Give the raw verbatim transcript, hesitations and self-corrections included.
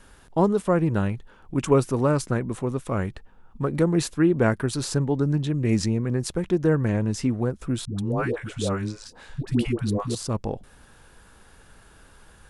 On the Friday night, which was the last night before the fight, Montgomery's three backers assembled in the gymnasium and inspected their man as he went through some light exercises to keep his muscles supple.